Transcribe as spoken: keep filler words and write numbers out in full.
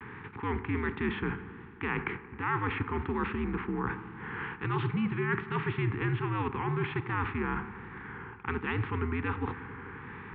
Kom, Kim ertussen. Kijk, daar was je kantoorvrienden voor. En als het niet werkt, dan verzint Enzo wel wat anders, zei Kavia. Aan het eind van de middag begon...